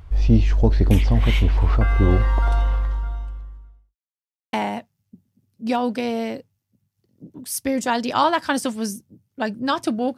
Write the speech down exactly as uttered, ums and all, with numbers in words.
Si, je crois que c'est comme ça en fait, mais il faut faire plus haut. Uh, yoga, spirituality, all that kind of stuff was like not to work